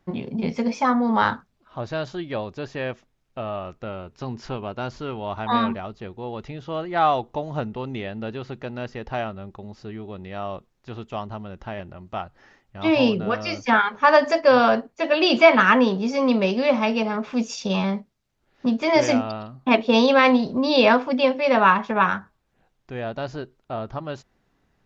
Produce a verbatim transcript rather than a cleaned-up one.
有有这个项目吗？好像是有这些呃的政策吧，但是我还没有嗯了解过。我听说要供很多年的，就是跟那些太阳能公司，如果你要就是装他们的太阳能板，然后对，我就呢，讲它的这个这个利在哪里？就是你每个月还给他们付钱，你真的对是啊，还便宜吗？你你也要付电费的吧，是吧？对啊，但是呃他们